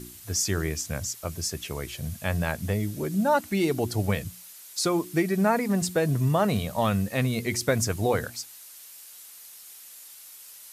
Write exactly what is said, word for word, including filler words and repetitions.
the seriousness of the situation and that they would not be able to win. So they did not even spend money on any expensive lawyers.